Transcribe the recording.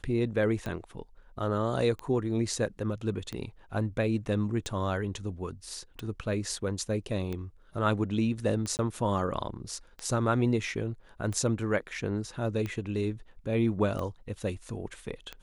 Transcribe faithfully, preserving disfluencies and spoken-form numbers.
appeared very thankful, and I accordingly set them at liberty, and bade them retire into the woods, to the place whence they came, and I would leave them some firearms, some ammunition, and some directions how they should live very well if they thought fit.